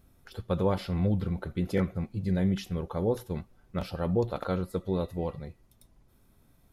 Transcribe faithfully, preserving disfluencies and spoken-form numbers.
что под вашим мудрым, компетентным и динамичным руководством наша работа окажется плодотворной.